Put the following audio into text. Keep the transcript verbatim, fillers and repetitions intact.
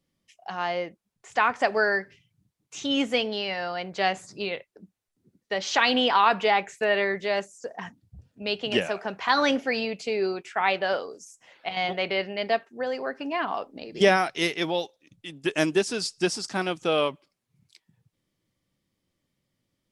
uh, stocks that were teasing you and just you know, the shiny objects that are just making it yeah. so compelling for you to try those, and they didn't end up really working out, maybe. Yeah, it, it will, it, and this is this is kind of the